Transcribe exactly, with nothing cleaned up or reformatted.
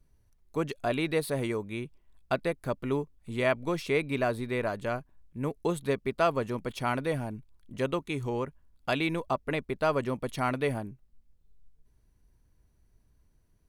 ਕੁੱਝ ਅਲੀ ਦੇ ਸਹਿਯੋਗੀ ਅਤੇ ਖਪਲੂ ਯੈਬਗੋ ਸ਼ੇ ਗਿਲਾਜ਼ੀ ਦੇ ਰਾਜਾ ਨੂੰ ਉਸ ਦੇ ਪਿਤਾ ਵਜੋਂ ਪਛਾਣਦੇ ਹਨ, ਜਦੋਂ ਕਿ ਹੋਰ ਅਲੀ ਨੂੰ ਆਪਣੇ ਪਿਤਾ ਵਜੋਂ ਪਛਾਣਦੇ ਹਨ।